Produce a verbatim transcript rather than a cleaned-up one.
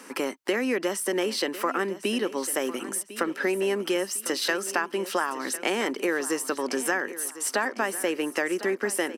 They're your destination for unbeatable savings, from premium gifts to show-stopping flowers and irresistible desserts. Start by saving thirty-three percent